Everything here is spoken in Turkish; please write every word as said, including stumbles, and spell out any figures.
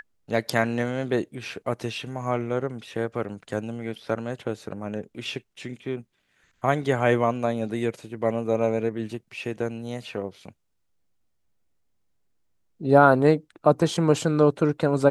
Ya kendimi bir ış ateşimi harlarım, bir şey yaparım. Kendimi göstermeye çalışırım. Hani ışık çünkü hangi hayvandan ya da yırtıcı bana zarar verebilecek bir şeyden niye şey olsun? Yani ateşin başında otururken